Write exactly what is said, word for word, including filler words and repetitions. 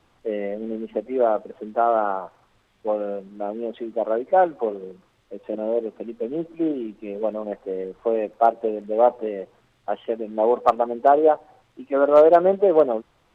eh, una iniciativa presentada por la Unión Cívica Radical, por el senador Felipe Mitli, y que bueno este fue parte del debate ayer en labor parlamentaria, y que verdaderamente, bueno,